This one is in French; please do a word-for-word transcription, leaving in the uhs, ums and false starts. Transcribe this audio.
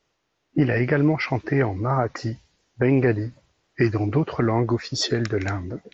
Il a également chanté en marathi, bengali et dans d'autres langues officielles de l'Inde.